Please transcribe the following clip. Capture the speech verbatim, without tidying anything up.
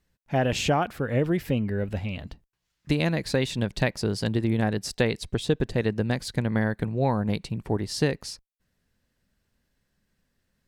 had a shot for every finger of the hand. The annexation of Texas into the United States precipitated the Mexican-American War in eighteen forty-six.